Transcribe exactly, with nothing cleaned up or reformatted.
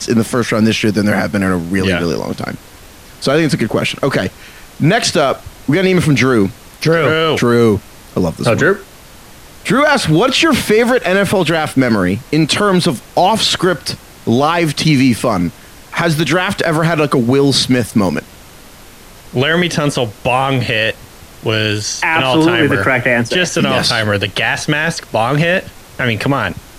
in the first round this year than there have been in a really, yeah. really long time. So I think it's a good question. Okay. Next up, we got an email from Drew. Drew. Drew. Drew. I love this oh, one. Drew? Drew asks, what's your favorite N F L draft memory in terms of off-script live T V fun? Has the draft ever had like a Will Smith moment? Laramie Tunsil bong hit was absolutely an all-timer. The correct answer. Just an yes. all-timer. The gas mask bong hit. I mean, come on.